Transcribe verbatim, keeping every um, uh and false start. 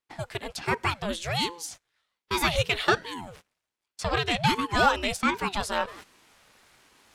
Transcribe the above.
who could interpret those dreams. He's like, he can help you. So what did they do? They go and they send for Joseph.